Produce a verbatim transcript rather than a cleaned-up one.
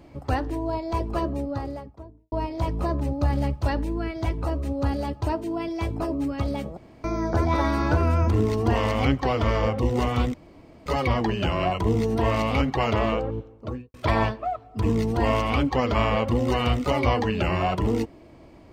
Quabuala, quabuala, quabuala, quabuala, quabuala, quabuala, quabuala, quabuala. Buan, quala, buan, quala, we are buan, quala, we are buan, quala, buan, quala, we are buan.